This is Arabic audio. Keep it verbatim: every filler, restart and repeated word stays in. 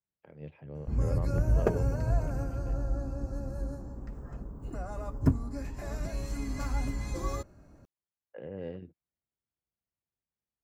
يعني الحيوان الحيوان عنده دماغ برضه والّا مش فاهم؟ آآ